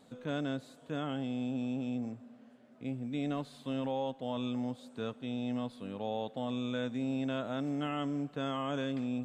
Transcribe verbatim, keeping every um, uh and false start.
نستعين اهدنا الصراط المستقيم صراط الذين أنعمت عليهم